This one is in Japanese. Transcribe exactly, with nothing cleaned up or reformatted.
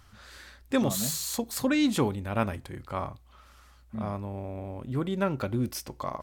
でも そ, それ以上にならないというか、うん、あのよりなんかルーツとか